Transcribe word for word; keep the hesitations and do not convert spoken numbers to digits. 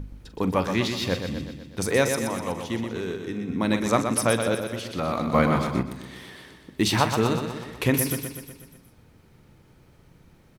und war richtig happy. Das erste Mal, glaube ich, in meiner gesamten Zeit als Wichtler an Weihnachten. Ich hatte, kennst du...